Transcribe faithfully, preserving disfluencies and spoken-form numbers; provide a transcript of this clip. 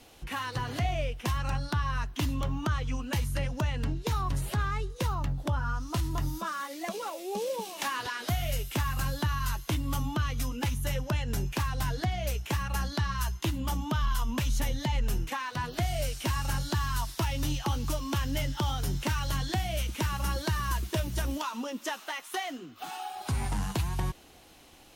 คาราเล่คาราลากินมาม่าอยู่ในเซเว่นโยกซ้ายโยกขวามามามาแล้วว่าอู้คาราเล่คาราลากินมาม่าอยู่ในเซเว่นคาราเล่คาราลากินมาม่าไม่ใช่เล่นคาราเล่คาราลาไฟนีออนก็มาเน้นออนคาราเล่คาราลาเดินจังหวะเหมือนจะแตกเส้น